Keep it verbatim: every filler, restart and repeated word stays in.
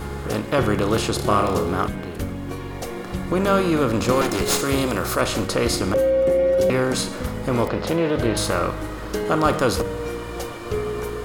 and every delicious bottle of Mountain Dew. We know you have enjoyed the extreme and refreshing taste of Mountain Dew for years and will continue to do so. Unlike those